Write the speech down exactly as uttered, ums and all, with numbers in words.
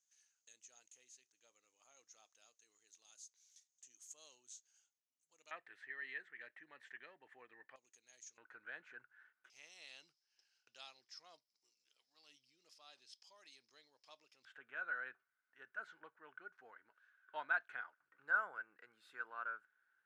Then John Kasich, the governor of Ohio, dropped out. They were his last two foes. What about this? Here he is. We got two months to go before the Republican National Convention. Can Donald Trump really unify this party and bring Republicans together? It it doesn't look real good for him on that count. No, and, and you see a lot of